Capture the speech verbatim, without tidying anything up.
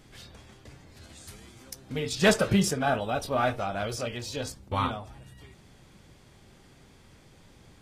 I mean, it's just a piece of metal. That's what I thought. I was like, it's just, wow. you know.